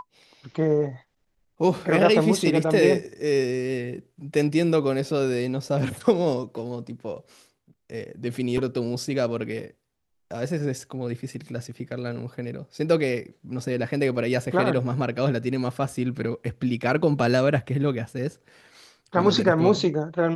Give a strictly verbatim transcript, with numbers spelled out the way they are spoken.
Porque Uf, creo que es re hace difícil, música también. ¿viste? Eh, te entiendo con eso de no saber cómo, cómo tipo, eh, definir tu música porque a veces es como difícil clasificarla en un género. Siento que, no sé, la gente que por ahí hace géneros Claro, más marcados la tiene más fácil, pero explicar con palabras qué es lo que haces, la como que música tenés es como... música, realmente.